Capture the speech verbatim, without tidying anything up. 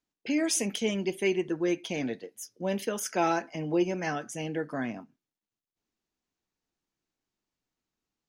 Pierce and King defeated the Whig candidates, Winfield Scott and William Alexander Graham.